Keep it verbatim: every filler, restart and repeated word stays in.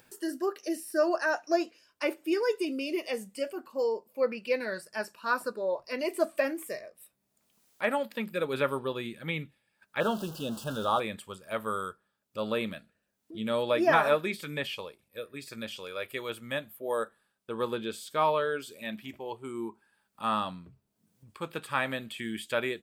This book is so, uh, like, I feel like they made it as difficult for beginners as possible, and it's offensive. I don't think that it was ever really, I mean, I don't think the intended audience was ever the layman. You know, like, yeah. not, at least initially. At least initially. Like, it was meant for the religious scholars and people who um, put the time in to study it